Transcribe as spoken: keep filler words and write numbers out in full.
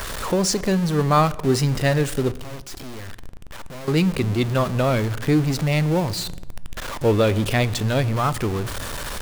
Corsican's remark was intended for the poet's ear, while Lincoln did not know who his man was, although he came to know him afterward.